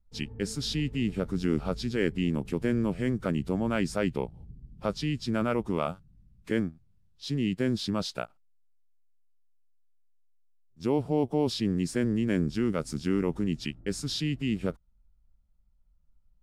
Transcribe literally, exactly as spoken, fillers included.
エスシーティーひゃくじゅうはちジェーティー の拠点の変化に伴いサイトはちいちななろくは、県、市に移転しました。情報更新にせんにねんじゅうがつじゅうろくにち、エスシーティーひゃく